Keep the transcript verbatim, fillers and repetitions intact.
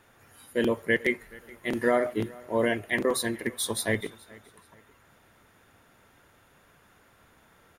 phallocratic andrarchy or an androcentric society.